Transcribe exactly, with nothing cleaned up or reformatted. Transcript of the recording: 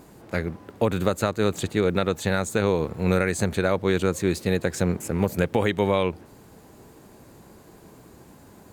tak od dvacátého třetího ledna do třináctého února, kdy jsem předával pověřovací listiny, tak jsem, jsem moc nepohyboval.